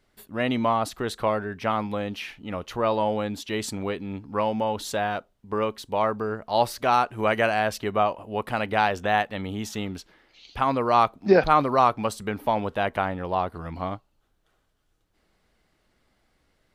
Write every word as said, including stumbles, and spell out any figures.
Randy Moss, Chris Carter, John Lynch, you know, Terrell Owens, Jason Witten, Romo, Sapp, Brooks, Barber, Allscott, who I got to ask you about. What kind of guy is that? I mean, he seems pound the rock. Yeah. Pound the rock must have been fun with that guy in your locker room, huh?